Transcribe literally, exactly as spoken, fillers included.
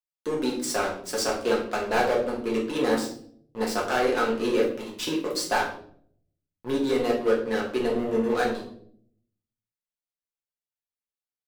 tubig sa sasakyang pandagat ng Pilipinas na sakay ang A F P Chief of Staff, media network na pinamumunuan ni